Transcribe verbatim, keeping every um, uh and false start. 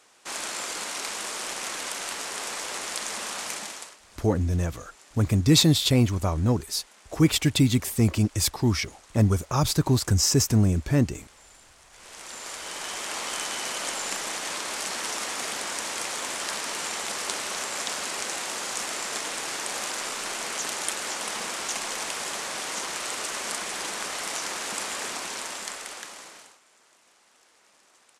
Important than ever. When conditions change without notice, quick strategic thinking is crucial. And with obstacles consistently impending,